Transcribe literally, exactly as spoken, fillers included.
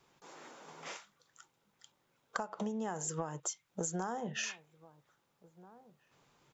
Как меня звать, знаешь?